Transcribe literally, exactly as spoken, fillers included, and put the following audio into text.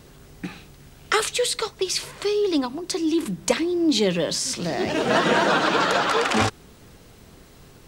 I've just got this feeling I want to live dangerously.